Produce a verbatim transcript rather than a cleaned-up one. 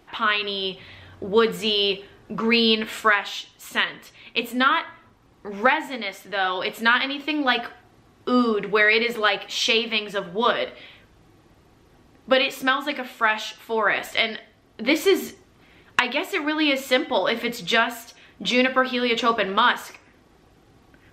piney, woodsy, green, fresh scent. It's not resinous though. It's not anything like oud where it is like shavings of wood, but it smells like a fresh forest. And this is, I guess it really is simple if it's just juniper, heliotrope, and musk.